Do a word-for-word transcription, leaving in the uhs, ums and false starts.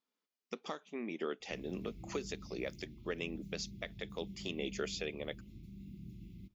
The parking meter attendant looked quizzically at the grinning, bespectacled teenager sitting in a